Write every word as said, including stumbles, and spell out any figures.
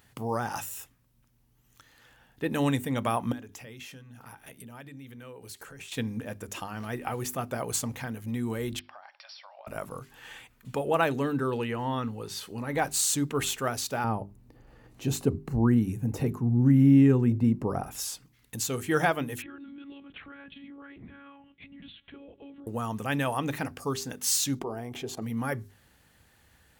breath. Didn't know anything about meditation. I, you know, I didn't even know it was Christian at the time. I, I always thought that was some kind of new age practice or whatever. But what I learned early on was when I got super stressed out, just to breathe and take really deep breaths. And so if you're having, if you're in the middle of a tragedy right now and you just feel overwhelmed, and I know I'm the kind of person that's super anxious. I mean, my